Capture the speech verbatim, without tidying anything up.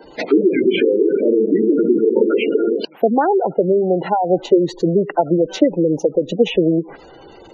The man of the moment, however, chose to look at the achievements of the judiciary